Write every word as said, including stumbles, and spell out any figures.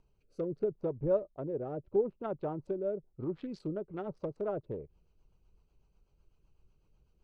સંસદ સભ્ય અને રાજકોષના ચાન્સેલર ઋષિ સુનકના સસરા છે.